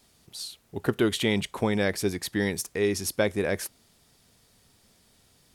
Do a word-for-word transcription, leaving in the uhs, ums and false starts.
Well, crypto exchange CoinEx has experienced a suspected ex